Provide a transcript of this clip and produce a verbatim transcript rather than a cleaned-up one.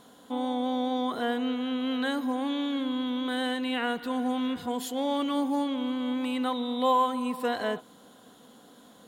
أنهم مانعتهم حصونهم من الله فأتوا